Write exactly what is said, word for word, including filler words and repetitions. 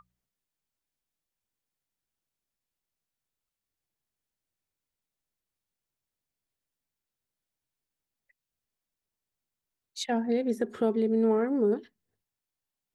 Şahle, vize problemin var mı?